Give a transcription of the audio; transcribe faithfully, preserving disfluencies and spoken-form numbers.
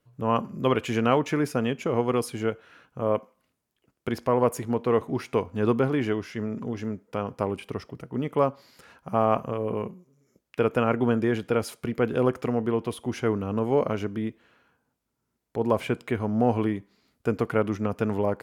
No a dobre, čiže naučili sa niečo, hovoril si, že uh, pri spaľovacích motoroch už to nedobehli, že už im, už im tá, tá loď trošku tak unikla a uh, teda ten argument je, že teraz v prípade elektromobilov to skúšajú na novo a že by podľa všetkého mohli tentokrát už na ten vlak